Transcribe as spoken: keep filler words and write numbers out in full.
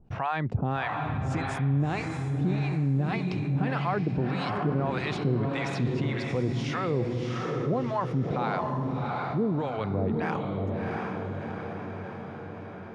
prime time since nineteen ninety. Kind of hard to believe given all the history with these two teams, but it's true. One more from Kyle. We're rolling right now.